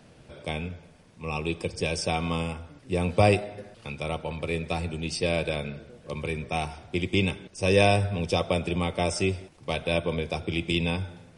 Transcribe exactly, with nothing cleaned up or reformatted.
akan melalui kerjasama yang baik antara pemerintah Indonesia dan pemerintah Filipina. Saya mengucapkan terima kasih kepada pemerintah Filipina